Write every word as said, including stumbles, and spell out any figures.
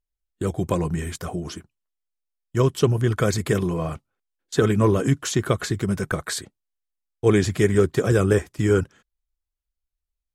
joku palomiehistä huusi. Joutsomo vilkaisi kelloaan. Se oli nolla yksi kaksikymmentäkaksi. Poliisi kirjoitti ajan lehtiöön